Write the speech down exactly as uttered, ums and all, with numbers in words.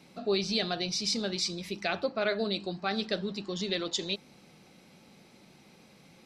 La poesia, ma densissima di significato, paragona i compagni caduti così velocemente